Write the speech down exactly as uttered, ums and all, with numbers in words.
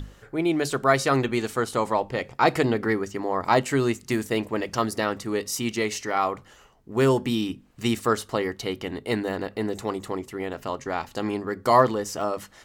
We need Mister Bryce Young to be the first overall pick. I couldn't agree with you more. I truly do think when it comes down to it, C J Stroud will be the first player taken in the in the twenty twenty-three N F L draft. I mean, regardless of